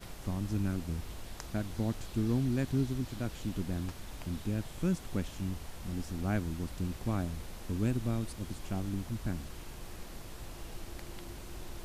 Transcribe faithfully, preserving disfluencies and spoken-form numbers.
Franz and Albert had brought Jerome letters of introduction to them, and their first question on his arrival was to inquire the whereabouts of his travelling companion.